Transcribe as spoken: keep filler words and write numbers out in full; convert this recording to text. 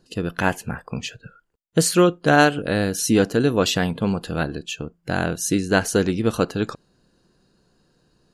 که به قتل محکوم شده بود. استرود در سیاتل واشنگتن متولد شد. در سیزده سالگی به خاطر